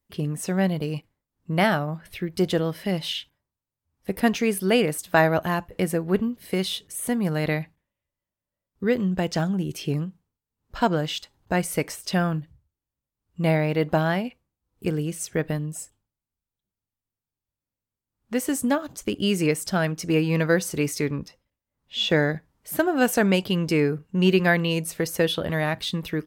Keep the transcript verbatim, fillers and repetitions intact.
King Serenity, now through Digital Fish. The country's latest viral app is a wooden fish simulator. Written by Zhang Liting, published by Sixth Tone. Narrated by Elise Ribbons. This is not the easiest time to be a university student. Sure, some of us are making do, meeting our needs for social interaction through